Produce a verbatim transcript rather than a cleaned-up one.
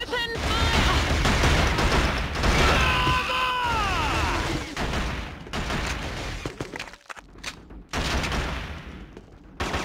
Open fire!